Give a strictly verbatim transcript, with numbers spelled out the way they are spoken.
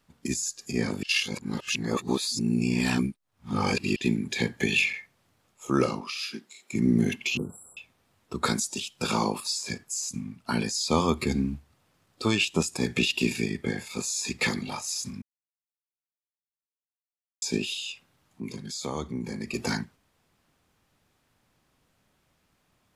ist er wie wie den Teppich, flauschig, gemütlich. Du kannst dich draufsetzen, alle Sorgen durch das Teppichgewebe versickern lassen. Sich um deine Sorgen, deine Gedanken.